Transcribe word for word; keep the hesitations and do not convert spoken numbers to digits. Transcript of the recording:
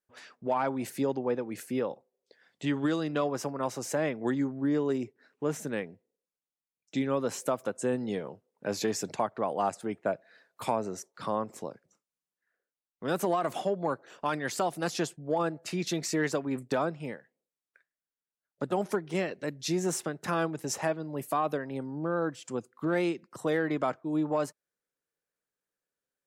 why we feel the way that we feel? Do you really know what someone else is saying? Were you really listening? Do you know the stuff that's in you, as Jason talked about last week, that causes conflict? I mean, that's a lot of homework on yourself, and that's just one teaching series that we've done here. But don't forget that Jesus spent time with his heavenly Father, and he emerged with great clarity about who he was.